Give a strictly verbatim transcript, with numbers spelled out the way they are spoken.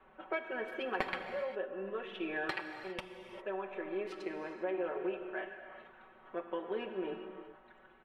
Bread's going to seem like a little bit mushier than what you're used to with regular wheat bread. But believe me,